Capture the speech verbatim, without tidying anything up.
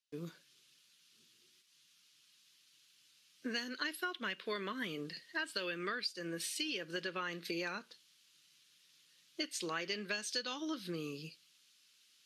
Then I felt my poor mind, as though immersed in the sea of the divine fiat. Its light invested all of me.